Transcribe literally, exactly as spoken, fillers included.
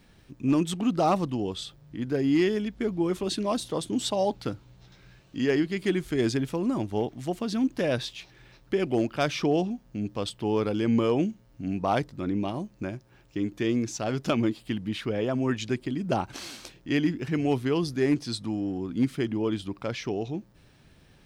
não desgrudava do osso. E daí ele pegou e falou assim, nossa, esse troço não solta. E aí o que, que ele fez? Ele falou, não, vou, vou fazer um teste. Pegou um cachorro, um pastor alemão, um baita do animal, né? Quem tem sabe o tamanho que aquele bicho é e a mordida que ele dá. Ele removeu os dentes do, inferiores do cachorro,